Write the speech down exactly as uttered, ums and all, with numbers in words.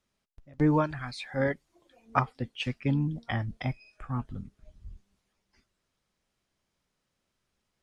Everyone has heard of the chicken and egg problem.